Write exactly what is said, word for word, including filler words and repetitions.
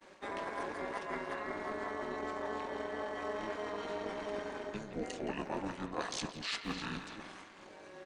این با خاله منو یه لحظه گوش بدید.